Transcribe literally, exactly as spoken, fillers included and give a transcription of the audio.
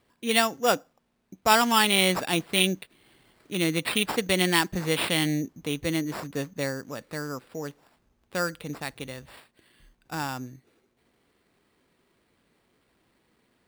You know, look, bottom line is, I think, you know, the Chiefs have been in that position. They've been in, this is the, their, what, third or fourth, third consecutive, um,